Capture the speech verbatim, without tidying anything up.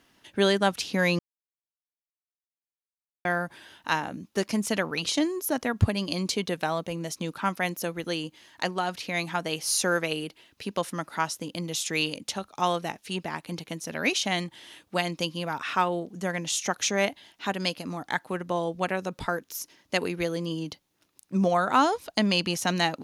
Really loved hearing their, um, the considerations that they're putting into developing this new conference. So really, I loved hearing how they surveyed people from across the industry, took all of that feedback into consideration when thinking about how they're going to structure it, how to make it more equitable, what are the parts that we really need more of, and maybe some that